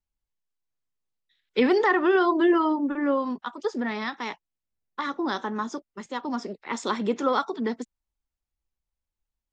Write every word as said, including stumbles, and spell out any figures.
Eh bentar, belum, belum, belum. Aku tuh sebenarnya kayak, ah aku nggak akan masuk, pasti aku masuk I P S lah gitu loh. Aku tuh udah